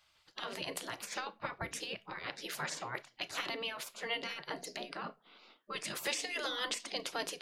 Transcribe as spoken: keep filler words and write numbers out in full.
of the Intellectual Property, or I P for short, Academy of Trinidad and Tobago, which officially launched in twenty